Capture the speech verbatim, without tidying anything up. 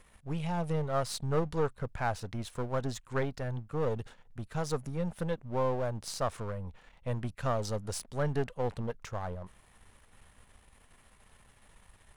We have in us nobler capacities for what is great and good because of the infinite woe and suffering, and because of the splendid ultimate triumph.